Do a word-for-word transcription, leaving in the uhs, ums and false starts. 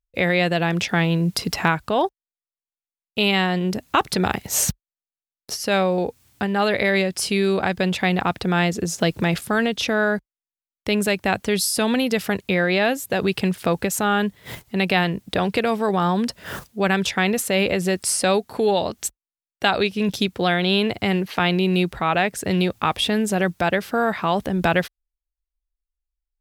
area that I'm trying to tackle and optimize. So another area too I've been trying to optimize is like my furniture, things like that. There's so many different areas that we can focus on. And again, don't get overwhelmed. What I'm trying to say is it's so cool that we can keep learning and finding new products and new options that are better for our health and better